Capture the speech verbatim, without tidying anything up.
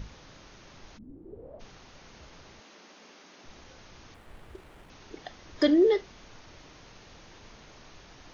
Kính